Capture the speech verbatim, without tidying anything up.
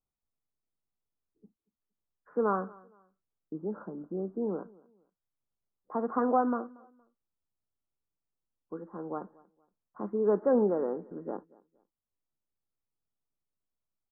是吗？已经很接近了。他是贪官吗？不是贪官，他是一个正义的人，是不是？